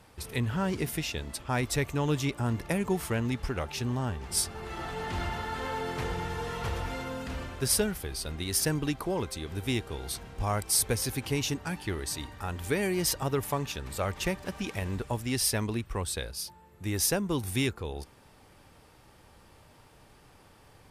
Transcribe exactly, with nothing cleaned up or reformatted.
in high-efficient, high-technology and ergo-friendly production lines. The surface and the assembly quality of the vehicles, parts specification accuracy and various other functions are checked at the end of the assembly process. The assembled vehicles